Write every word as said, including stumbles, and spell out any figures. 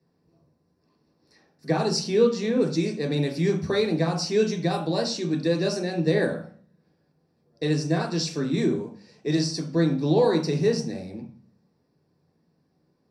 If God has healed you, if Jesus, I mean, if you have prayed and God's healed you, God bless you, but it doesn't end there. It is not just for you. It is to bring glory to his name.